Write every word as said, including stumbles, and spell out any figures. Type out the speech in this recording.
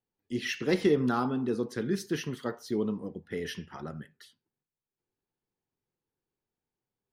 Ich spreche im Namen der sozialistischen Fraktion im Europäischen Parlament.